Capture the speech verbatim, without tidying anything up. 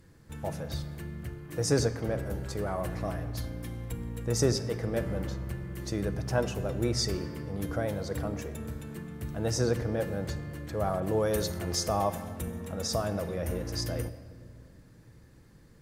office. This is a commitment to our clients. This is a commitment to the potential that we see in Ukraine as a country. And this is a commitment to our lawyers and staff, and a sign that we are here to stay.